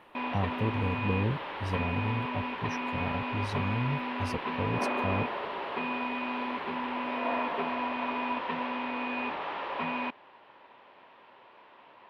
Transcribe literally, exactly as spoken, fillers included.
Arthur Lerbeau is driving a pushcart designed as a sports car.